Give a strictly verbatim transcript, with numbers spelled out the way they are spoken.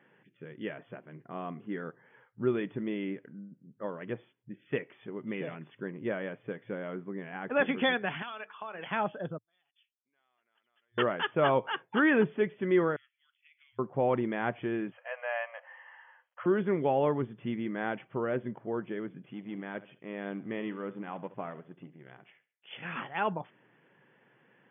say, yeah, seven um, here. Really, to me, or I guess six, it made six. it on screen. Yeah, yeah, six. I, I was looking at action. Unless you count the haunted, haunted house as a match. No, no, no. You're right. So three of the six to me were for quality matches, and then Cruz and Waller was a T V match. Perez and Corjay was a T V match, and Manny Rose and Alba Fire was a T V match. God, Alba